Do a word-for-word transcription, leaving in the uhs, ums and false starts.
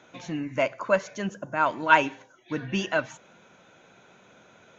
that questions about life would be of